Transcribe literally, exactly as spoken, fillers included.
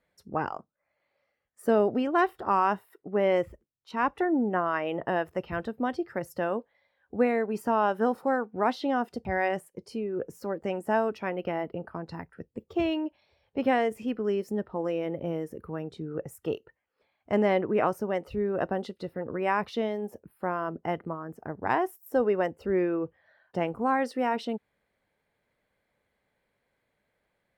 as well. So we left off with chapter nine of The Count of Monte Cristo, where we saw Villefort rushing off to Paris to sort things out, trying to get in contact with the king because he believes Napoleon is going to escape. And then we also went through a bunch of different reactions from Edmond's arrest. So we went through Danglars' reaction.